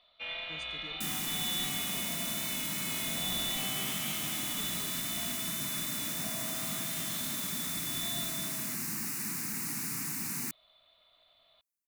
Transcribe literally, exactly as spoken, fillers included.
Posteriormente,